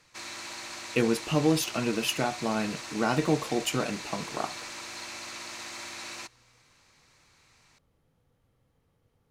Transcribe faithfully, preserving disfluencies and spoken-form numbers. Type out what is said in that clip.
It was published under the strapline "Radical Culture and Punk Rock".